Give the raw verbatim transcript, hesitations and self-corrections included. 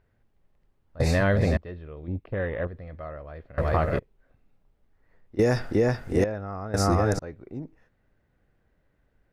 Like now everything's digital. We carry everything about our life in our pocket. Yeah, yeah, yeah. No, honestly, no, honestly, like.